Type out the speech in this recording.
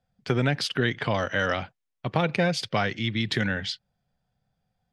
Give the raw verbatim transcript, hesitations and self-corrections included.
to the Next Great Car Era, a podcast by E V Tuners.